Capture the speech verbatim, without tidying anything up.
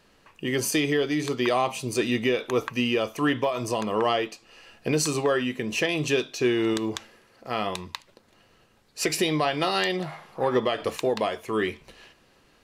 You can see here, these are the options that you get with the uh, three buttons on the right, and this is where you can change it to um, sixteen by nine or go back to four by three.